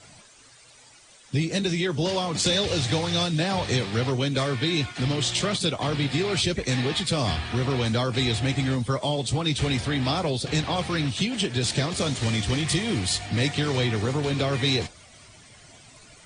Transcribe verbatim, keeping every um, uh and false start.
The end-of-the-year blowout sale is going on now at Riverwind R V, the most trusted R V dealership in Wichita. Riverwind R V is making room for all twenty twenty-three models and offering huge discounts on twenty twenty-twos. Make your way to Riverwind R V at